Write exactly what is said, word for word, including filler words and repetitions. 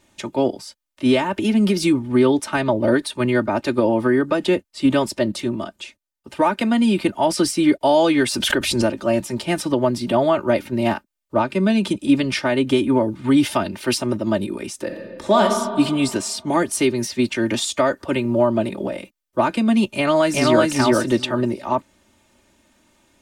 goals. The app even gives you real-time alerts when you're about to go over your budget so you don't spend too much. With Rocket Money, you can also see all your subscriptions at a glance and cancel the ones you don't want right from the app. Rocket Money can even try to get you a refund for some of the money wasted. Plus, you can use the Smart Savings feature to start putting more money away. Rocket Money analyzes, analyzes your accounts your to determine the op-